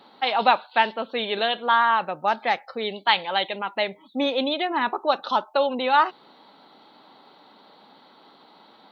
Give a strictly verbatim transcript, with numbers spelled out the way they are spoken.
ใช่ เอาแบบแฟนทาซีเลิศล่า แบบว่า Drag Queen แต่งอะไรกันมาเต็ม มีไอ้นี่ด้วยไหม ประกวด Costume ดีเปล่า?